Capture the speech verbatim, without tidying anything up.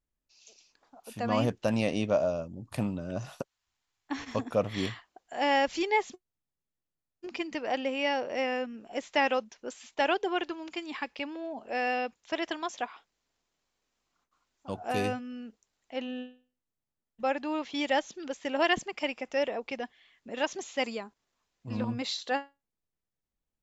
في تمام. مواهب تانية ايه بقى ممكن آه، افكر فيها؟ آه، في ناس ممكن تبقى اللي هي آم، استعراض، بس استعراض ده برضو ممكن يحكموا آه، فرقة المسرح. اوكي. آم، ال... برضو في رسم، بس اللي هو رسم كاريكاتير او كده، الرسم السريع اللي هو مم. مش